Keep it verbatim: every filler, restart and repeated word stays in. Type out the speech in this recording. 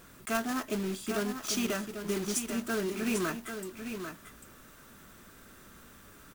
en el jirón Chira del distrito del Rímac.